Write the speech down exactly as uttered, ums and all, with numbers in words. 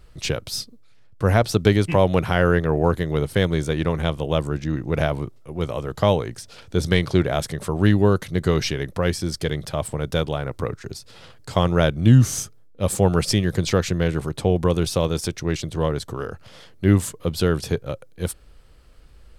relationships. Perhaps the biggest problem when hiring or working with a family is that you don't have the leverage you would have with, with other colleagues. This may include asking for rework, negotiating prices, getting tough when a deadline approaches. Conrad Neuf, a former senior construction manager for Toll Brothers, saw this situation throughout his career. Neuf observed uh, if